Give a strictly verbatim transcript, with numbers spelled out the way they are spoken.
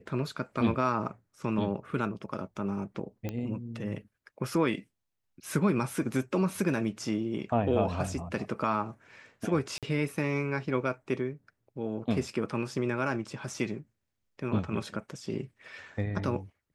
楽しかったうん、のが、そうん。の、富良野とかだったなとえ思っえ、て、こうすごい、すごいまっすぐ、ずっとまっすぐな道をはいはいはい走ったりはいはとか、すごい地平線が広がってる、こう、い。うん、景色を楽しみながら道走るっていうのうん、が楽しかったし、あと、うん。